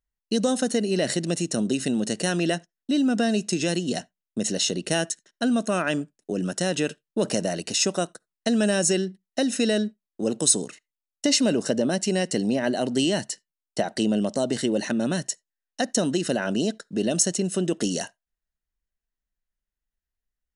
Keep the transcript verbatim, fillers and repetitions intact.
إضافة إلى خدمة تنظيف متكاملة للمباني التجارية مثل الشركات، المطاعم والمتاجر، وكذلك الشقق، المنازل، الفلل والقصور. تشمل خدماتنا تلميع الأرضيات، تعقيم المطابخ والحمامات، التنظيف العميق بلمسة فندقية.